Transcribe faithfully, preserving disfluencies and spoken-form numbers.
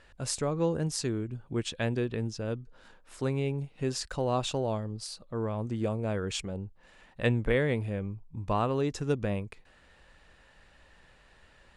A struggle ensued, which ended in Zeb flinging his colossal arms around the young Irishman and bearing him bodily to the bank.